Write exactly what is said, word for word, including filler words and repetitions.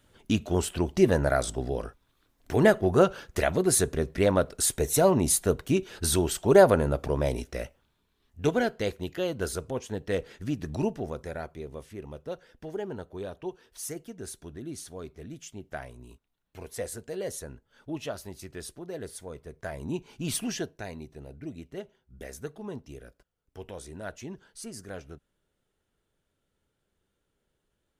и конструктивен разговор. Понякога трябва да се предприемат специални стъпки за ускоряване на промените. Добра техника е да започнете вид групова терапия във фирмата, по време на която всеки да сподели своите лични тайни. Процесът е лесен. Участниците споделят своите тайни и слушат тайните на другите, без да коментират. По този начин се изграждат